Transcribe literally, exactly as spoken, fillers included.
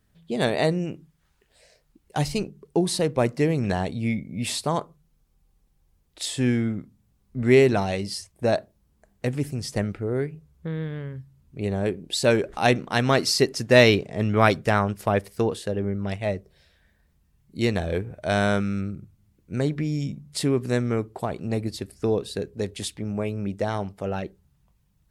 You know, and I think also by doing that, you, you start to realize that everything's temporary. Mm. You know, so I I might sit today and write down five thoughts that are in my head. You know, um, maybe two of them are quite negative thoughts that they've just been weighing me down for like